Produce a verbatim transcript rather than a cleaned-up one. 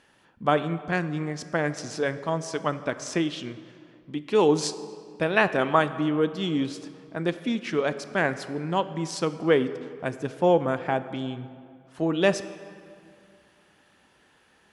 by impending expenses and consequent taxation, because the latter might be reduced and the future expense would not be so great as the former had been, for less